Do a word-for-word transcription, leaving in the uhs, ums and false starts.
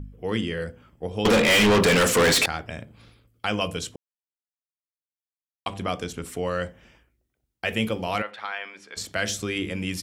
or year will hold an annual dinner for his cabinet. I love this. I talked about this before. I think a lot of times, especially in these